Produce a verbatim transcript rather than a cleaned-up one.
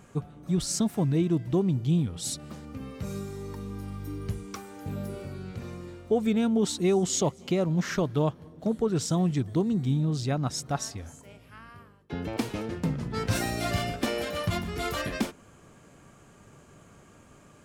e o sanfoneiro Dominguinhos. Ouviremos Eu Só Quero um Xodó, composição de Dominguinhos e Anastácia.